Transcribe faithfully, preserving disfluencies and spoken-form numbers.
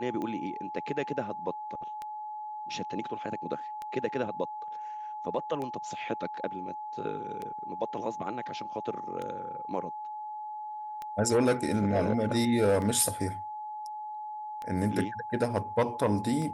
بيقول لي ايه، انت كده كده هتبطل، مش هتنيك طول حياتك مدخن، كده كده هتبطل. فبطل وانت بصحتك قبل ما ت- ما تبطل غصب عنك عشان خاطر آه، مرض. عايز اقول لك ف المعلومة دي آه، مش صحيحة. ان انت ليه؟ كده كده هتبطل دي